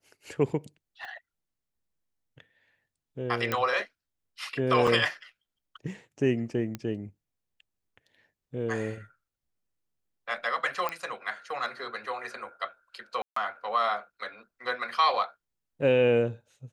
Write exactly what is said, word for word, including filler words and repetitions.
ถูก ใช่ เคาสิโนออ เลย เออ Crypto เนี่ย จริง ๆ ๆ เแหม ออ แต่ แต่ก็เป็นช่วงที่สนุกนะ ช่วงนั้นคือเป็นช่วงที่สนุกกับ Crypto มาก เพราะว่าเหมือนเงินมันเข้าอะ เออ